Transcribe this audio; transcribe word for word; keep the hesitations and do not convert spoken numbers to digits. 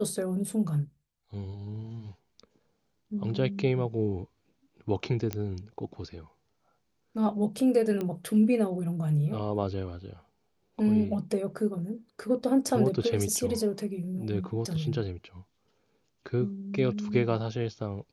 졌어요, 어느 순간. 음, 왕좌의 음, 게임하고 워킹데드는 꼭 보세요. 나 워킹데드는 막 좀비 나오고 이런 거 아니에요? 아, 맞아요, 맞아요. 음, 거의 어때요, 그거는? 그것도 한참 그것도 넷플릭스 재밌죠. 시리즈로 되게 네, 그것도 진짜 유명했잖아요. 재밌죠. 그게 두 개가 음, 사실상